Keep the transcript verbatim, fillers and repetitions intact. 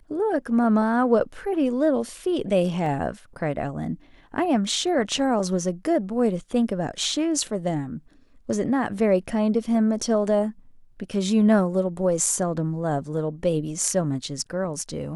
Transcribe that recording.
"Look, mamma, what pretty little feet they have!" cried Ellen. "I am sure Charles was a good boy to think about shoes for them. Was it not very kind of him, Matilda? Because you know little boys seldom love little babies so much as girls do."